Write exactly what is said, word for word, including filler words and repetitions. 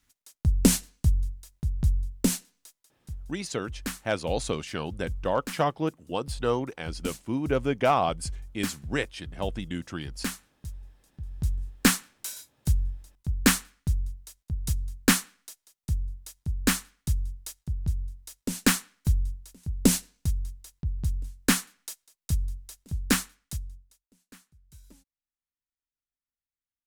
Research has also shown that dark chocolate, once known as the food of the gods, is rich in healthy nutrients.